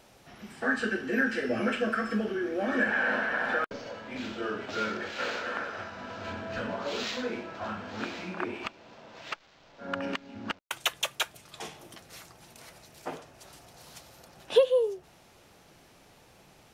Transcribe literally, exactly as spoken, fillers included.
Farts at the dinner table. How much more comfortable do we want it? He deserves better. Tomorrow at three on W T V.